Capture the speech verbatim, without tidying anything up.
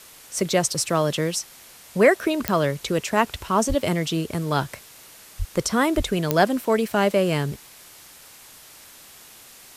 suggest astrologers. Wear cream color to attract positive energy and luck. The time between eleven forty-five a m